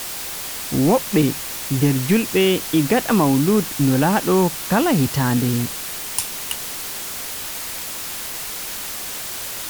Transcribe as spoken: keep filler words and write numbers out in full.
woɓɓe nder julɓe e gaɗa mawlud nulaaɗo kala hitaande.